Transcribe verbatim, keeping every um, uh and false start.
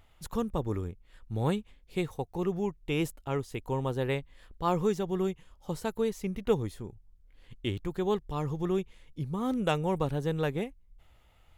বাছখন পাবলৈ মই সেই সকলোবোৰ টেষ্ট আৰু চে'কৰ মাজেৰে পাৰ হৈ যাবলৈ সঁচাকৈয়ে চিন্তিত হৈছোঁ। এইটো কেৱল পাৰ হ'বলৈ ইমান ডাঙৰ বাধা যেন লাগে।